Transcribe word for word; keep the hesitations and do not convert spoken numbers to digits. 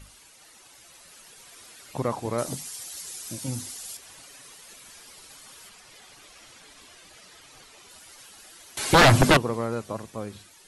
kura-kura. Mm-mm. Ya, betul, kura-kura ada tortoise.